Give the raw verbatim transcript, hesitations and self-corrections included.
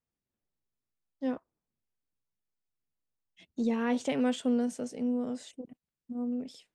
Ja. Ja, ich denke mal schon, dass das irgendwo aus Schule ähm, ich